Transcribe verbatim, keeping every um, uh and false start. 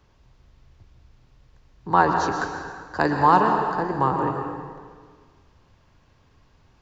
мальчик кальмары кальмары